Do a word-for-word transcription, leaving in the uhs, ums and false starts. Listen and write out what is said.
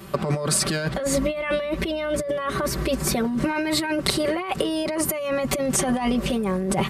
pomorskie. Zbieramy pieniądze na hospicjum. Mamy żonkile i rozdajemy tym, co dali pieniądze.